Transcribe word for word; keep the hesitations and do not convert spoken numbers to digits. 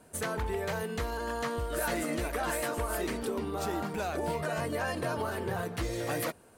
Sapirana Kaya mwana itoma Ukanyanda mwanake